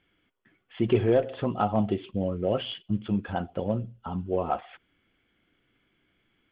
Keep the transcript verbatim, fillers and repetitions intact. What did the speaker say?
Sie gehört zum Arrondissement Loches und zum Kanton Amboise.